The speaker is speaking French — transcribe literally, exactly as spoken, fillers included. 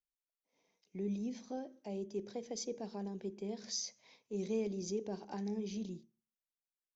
Le livre a été préfacé par Alain Peters et réalisé par Alain Gilly.